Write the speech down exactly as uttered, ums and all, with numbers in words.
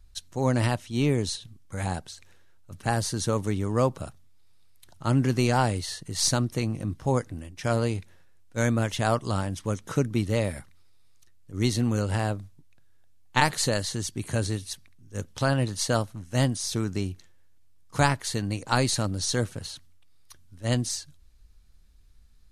four and a half years, perhaps, of passes over Europa. Under the ice is something important, and Charlie very much outlines what could be there. The reason we'll have access is because it's the planet itself vents through the cracks in the ice on the surface. Vents